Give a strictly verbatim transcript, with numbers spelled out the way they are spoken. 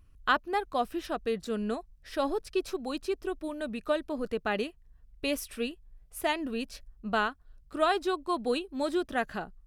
আপনার কফি শপের জন্য সহজ কিছু বৈচিত্র্যপূর্ণ বিকল্প হতে পারে পেস্ট্রি, স্যান্ডউইচ বা ক্রয়যোগ্য বই মজুত রাখা।